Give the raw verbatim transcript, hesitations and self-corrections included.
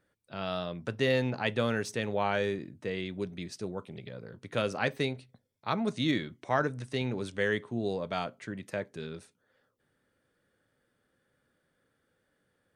Um, but then I don't understand why they wouldn't be still working together, because I think I'm with you. Part of the thing that was very cool about True Detective